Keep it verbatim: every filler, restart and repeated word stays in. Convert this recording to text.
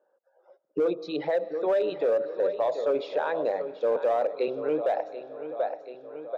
Rwyt ti heb ddweud wrthyf os oes angen dod ar unrhyw beth.